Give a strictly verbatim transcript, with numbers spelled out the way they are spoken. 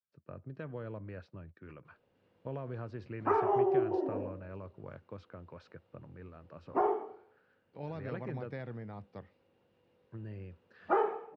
Tota, että miten voi olla mies noin kylmä? Olavihan siis linjassa, että mikään Stallone-elokuva ei ole koskaan koskettanut millään tasolla. Olavi on varmaan tot... Terminator. Niin.